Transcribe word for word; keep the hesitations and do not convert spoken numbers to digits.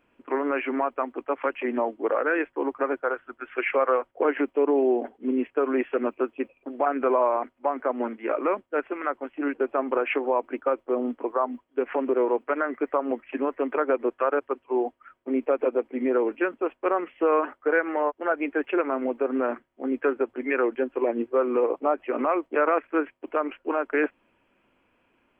Într-o lună jumătate am putea face inaugurarea. Este o lucrare care se desfășoară cu ajutorul Ministerului Sănătății, cu bani de la Banca Mondială. De asemenea, Consiliul Județean Brașov a aplicat pe un program de fonduri europene, încât am obținut întreaga dotare pentru unitatea de primire urgență. Sperăm să creăm una dintre cele mai moderne unități de primire urgență la nivel național, iar astăzi putem spune că este